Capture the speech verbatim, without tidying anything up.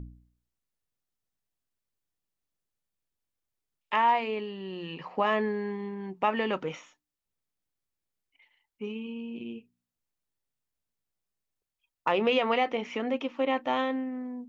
Ah, el Juan Pablo López. Sí. A mí me llamó la atención de que fuera tan